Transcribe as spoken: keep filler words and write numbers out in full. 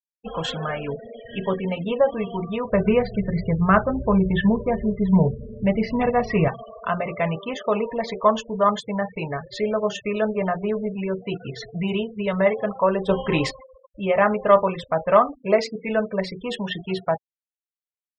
είκοσι Μαΐου, υπό την αιγίδα του Υπουργείου Παιδείας και Θρησκευμάτων, Πολιτισμού και Αθλητισμού, με τη συνεργασία Αμερικανική Σχολή Κλασικών Σπουδών στην Αθήνα, Σύλλογος Φίλων Γενναδίου Βιβλιοθήκης, Ντυρί, The American College of Greece, Ιερά Μητρόπολης Πατρών, Λέσχη Φίλων Κλασικής Μουσικής Πατρών.